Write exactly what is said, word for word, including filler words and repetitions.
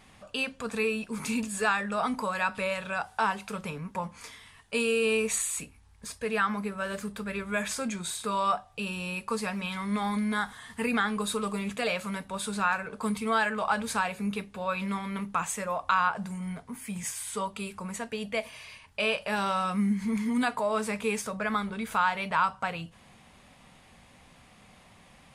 e potrei utilizzarlo ancora per altro tempo. E sì, speriamo che vada tutto per il verso giusto e così almeno non rimango solo con il telefono e posso usar- continuarlo ad usare finché poi non passerò ad un fisso, che come sapete è um, una cosa che sto bramando di fare da parecchio.